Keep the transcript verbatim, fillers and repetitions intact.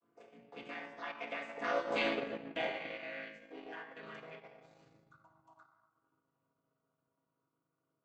Because, like I just told you, there's the afterlife.